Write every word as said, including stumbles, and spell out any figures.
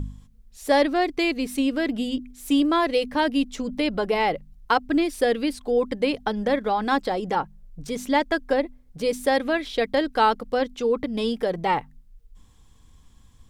Server ते receiver गी सीमा रेखा गी छूह्‌ते बगैर अपने सर्विस कोर्ट दे अंदर रौह्‌ना चाहिदा जिसलै तक्कर जे सर्वर शटलकाक पर चोट नेईं करदा ऐ।